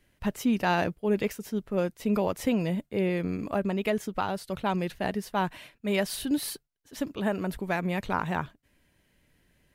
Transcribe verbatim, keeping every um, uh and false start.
parti, der bruger lidt ekstra tid på at tænke over tingene, øh, og at man ikke altid bare står klar med et færdigt svar. Men jeg synes simpelthen, man skulle være mere klar her.